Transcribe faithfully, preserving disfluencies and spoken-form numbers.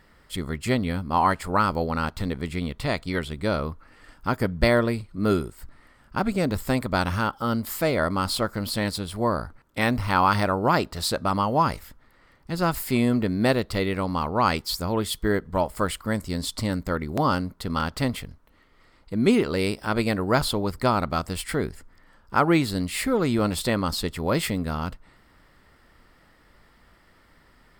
See, Virginia, my arch rival when I attended Virginia Tech years ago, I could barely move. I began to think about how unfair my circumstances were, and how I had a right to sit by my wife. As I fumed and meditated on my rights, the Holy Spirit brought First Corinthians ten thirty-one to my attention. Immediately, I began to wrestle with God about this truth. I reasoned, surely you understand my situation, God.